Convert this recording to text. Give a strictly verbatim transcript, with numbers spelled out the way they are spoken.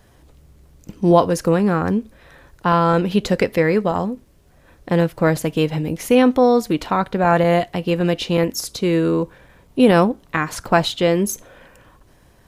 what was going on. Um, he took it very well. And of course, I gave him examples. We talked about it. I gave him a chance to, you know, ask questions.